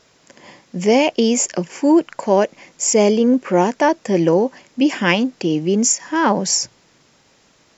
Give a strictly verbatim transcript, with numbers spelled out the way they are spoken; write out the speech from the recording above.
there is a food court selling Prata Telur behind Devin's house.